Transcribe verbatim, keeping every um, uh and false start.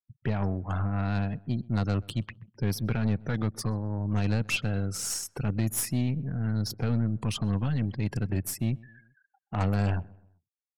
biał i nadal kipi. To jest branie tego, co najlepsze z tradycji, z pełnym poszanowaniem tej tradycji, ale